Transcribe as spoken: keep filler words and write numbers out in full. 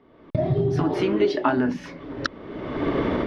So ziemlich alles.